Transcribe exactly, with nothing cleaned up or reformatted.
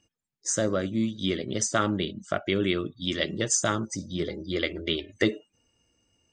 世衛於二零一三年發表了二零一三至二零二零年的